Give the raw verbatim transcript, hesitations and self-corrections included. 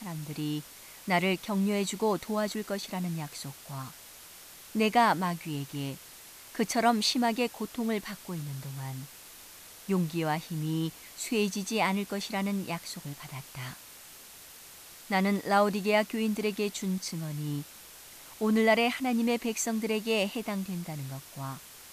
사람들이 나를 격려해주고 도와줄 것이라는 약속과 내가 마귀에게 그처럼 심하게 고통을 받고 있는 동안 용기와 힘이 쇠해지지 않을 것이라는 약속을 받았다. 나는 라오디게아 교인들에게 준 증언이 오늘날의 하나님의 백성들에게 해당된다는 것과